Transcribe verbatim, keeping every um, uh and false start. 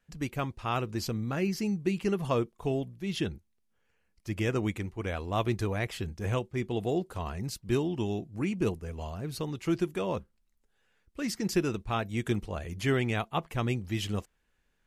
to become part of this amazing beacon of hope called Vision. Together we can put our love into action to help people of all kinds build or rebuild their lives on the truth of God. Please consider the part you can play during our upcoming Vision.